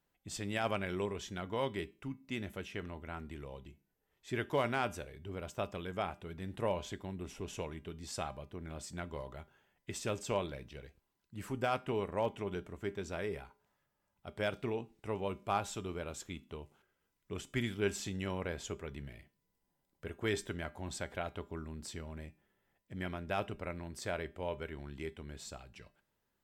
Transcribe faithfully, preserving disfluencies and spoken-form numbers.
Insegnava nelle loro sinagoghe e tutti ne facevano grandi lodi. Si recò a Nazaret, dove era stato allevato, ed entrò, secondo il suo solito, di sabato nella sinagoga e si alzò a leggere. Gli fu dato il rotolo del profeta Isaia. Apertolo, trovò il passo dove era scritto: «Lo Spirito del Signore è sopra di me. Per questo mi ha consacrato con l'unzione e mi ha mandato per annunziare ai poveri un lieto messaggio.